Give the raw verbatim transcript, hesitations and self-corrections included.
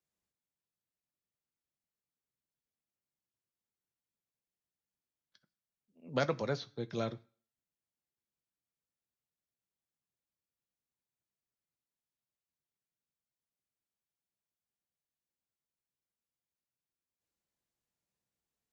Bueno, por eso, que claro.